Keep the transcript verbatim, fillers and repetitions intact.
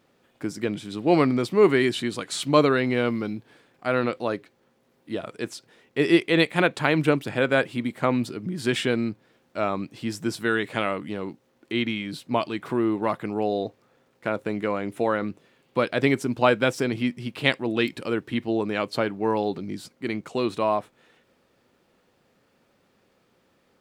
because again, she's a woman in this movie. She's like smothering him, and I don't know, like, yeah, it's it, it and it kind of time jumps ahead of that. He becomes a musician. Um, he's this very kind of you know eighties Motley Crue rock and roll kind of thing going for him. But I think it's implied that's in he he can't relate to other people in the outside world, and he's getting closed off.